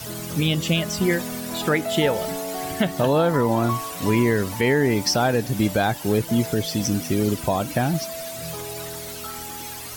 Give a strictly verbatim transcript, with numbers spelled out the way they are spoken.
Me and Chance here, straight chilling. Hello, everyone. We are very excited to be back with you for season two of the podcast.